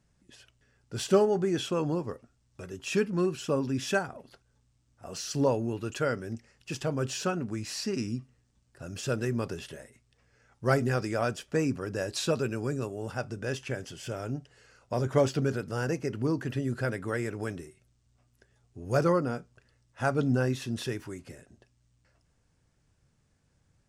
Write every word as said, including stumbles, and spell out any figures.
The storm will be a slow mover, but it should move slowly south. How slow will determine just how much sun we see come Sunday, Mother's Day. Right now, the odds favor that southern New England will have the best chance of sun, while across the mid-Atlantic, it will continue kind of gray and windy. Whether or not, have a nice and safe weekend.